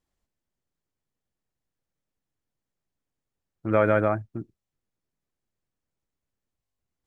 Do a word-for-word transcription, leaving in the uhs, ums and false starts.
Rồi rồi rồi.